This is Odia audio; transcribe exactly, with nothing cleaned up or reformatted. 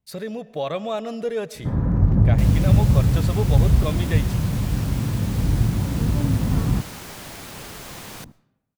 ସରେ ମୁଁ ପରମ ଆନନ୍ଦରେ ଅଛି, କାହିଁକିନା ମୋ ଖର୍ଚ୍ଚ ସବୁ ବହୁତ କମିଯାଇଛି।